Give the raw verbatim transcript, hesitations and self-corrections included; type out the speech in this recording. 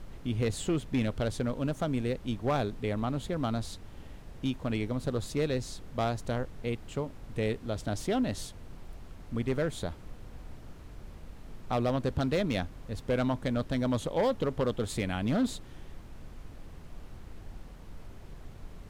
Y Jesús vino para hacernos una familia igual de hermanos y hermanas. Y cuando lleguemos a los cielos va a estar hecho de las naciones, muy diversa. Hablamos de pandemia. Esperamos que no tengamos otro por otros cien años.